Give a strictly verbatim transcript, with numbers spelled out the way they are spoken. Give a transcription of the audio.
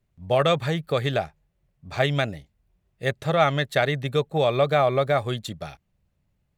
ବଡ଼ଭାଇ କହିଲା, ଭାଇମାନେ, ଏଥର ଆମେ ଚାରି ଦିଗକୁ ଅଲଗା ଅଲଗା ହୋଇଯିବା ।